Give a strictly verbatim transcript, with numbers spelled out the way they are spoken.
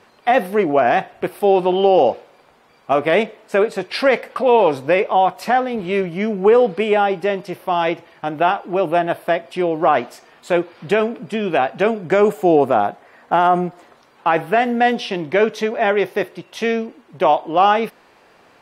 everywhere before the law. Okay, so it's a trick clause. They are telling you you will be identified, and that will then affect your rights. So don't do that. Don't go for that. Um, I then mentioned go to area fifty-two dot live.